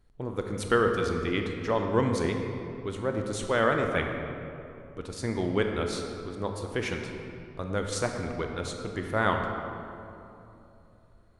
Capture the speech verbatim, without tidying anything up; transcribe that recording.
One of the conspirators, indeed, John Rumsey, was ready to swear anything, but a single witness was not sufficient, and no second witness could be found.